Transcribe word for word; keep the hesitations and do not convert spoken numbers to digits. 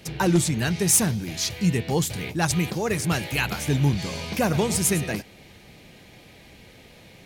Alucinante sándwich y de postre, las mejores malteadas del mundo. Carbón sesenta y